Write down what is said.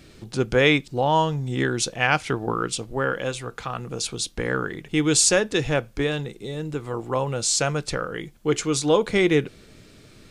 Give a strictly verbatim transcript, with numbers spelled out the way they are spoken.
Debate long years afterwards of where Ezra Canvas was buried. He was said to have been in the Verona Cemetery, which was located